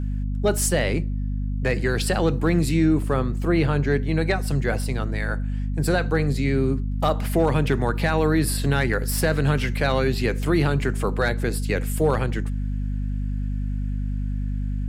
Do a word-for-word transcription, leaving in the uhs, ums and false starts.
Let's say that your salad brings you from three hundred, you know, got some dressing on there. And so that brings you up four hundred more calories. So now you're at seven hundred calories. You had three hundred for breakfast. You had four hundred.